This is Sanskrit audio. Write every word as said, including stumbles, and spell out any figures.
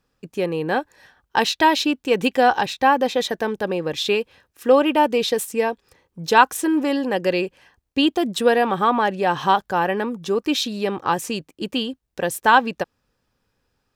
इत्यनेन अष्टाशीत्यधिक अष्टादशशतं तमे वर्षे फ्लोरिडा देशस्य जाक्सन्विल् नगरे पीतज्वर महामार्याः कारणं ज्योतिषीयम् आसीत् इति प्रस्तावितम्।